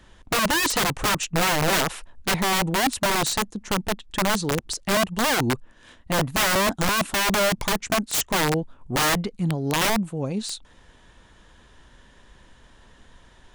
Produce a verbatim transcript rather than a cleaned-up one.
When these had approached nigh enough, the herald once more set the trumpet to his lips, and blew, and then unfolding a parchment scroll, read in a loud voice,